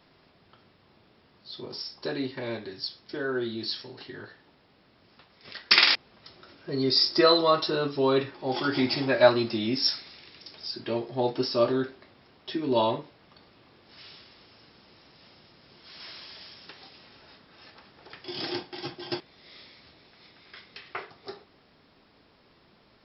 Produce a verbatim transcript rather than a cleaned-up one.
So a steady hand is very useful here. And you still want to avoid overheating the L E Ds, so don't hold the solder too long.